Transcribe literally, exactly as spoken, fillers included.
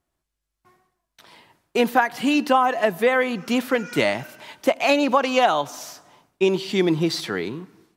In fact, he died a very different death to anybody else in human history